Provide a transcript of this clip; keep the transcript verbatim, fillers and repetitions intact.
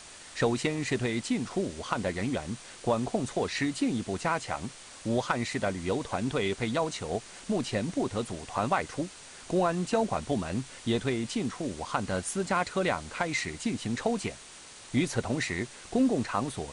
首先是对进出武汉的人员管控措施进一步加强。武汉市的旅游团队被要求目前不得组团外出。公安交管部门也对进出武汉的私家车辆开始进行抽检。与此同时，公共场所